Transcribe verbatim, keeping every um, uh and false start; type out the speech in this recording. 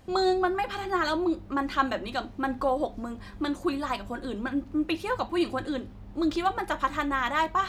มึงมันไม่พัฒนาแล้วมึงมันทำแบบนี้กับมันโกหกมึงมันคุยไลน์กับคนอื่นมันมันไปเที่ยวกับผู้หญิงคนอื่นมึงคิดว่ามันจะพัฒนาได้ปะ